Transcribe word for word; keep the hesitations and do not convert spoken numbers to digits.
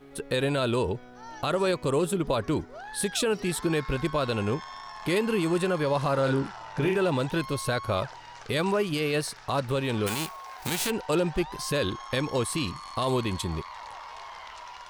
ఎరెనాలో అరవై ఒక్క రోజుల పాటు శిక్షణ తీసుకునే ప్రతిపాదనను కేంద్ర యువజన వ్యవహారాలు, క్రీడల మంత్రిత్వ శాఖ ఎంవైఏఎస్ ఆధ్వర్యంలోని మిషన్ ఒలింపిక్ సెల్ ఎంఓసి ఆమోదించింది.